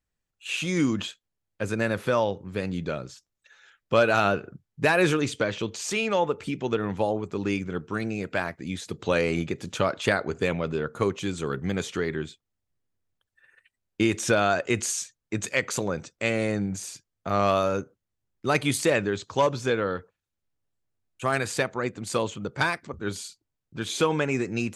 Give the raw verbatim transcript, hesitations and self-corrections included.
huge as an N F L venue does. But uh, that is really special. Seeing all the people that are involved with the league that are bringing it back that used to play, you get to ch- chat with them, whether they're coaches or administrators. It's uh, it's it's excellent. And uh, like you said, there's clubs that are trying to separate themselves from the pack, but there's there's so many that need